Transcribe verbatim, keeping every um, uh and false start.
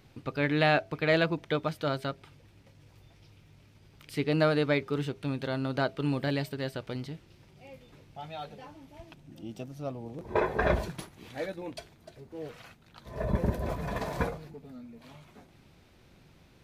पकडला पकडायला खूप टफ असतो हा साप. सेकंदामध्ये बाईट करू शकतो मित्रांनो. दात पण मोठाले असतात त्या सापांचे. याच्यातच चालू बघ आहे का दोन